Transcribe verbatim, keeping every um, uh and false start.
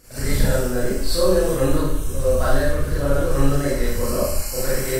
So మేము రెండు పల్లె ప్రకృతి మండలం రెండు ఉన్నాయి జైపూర్లో. ఒకటి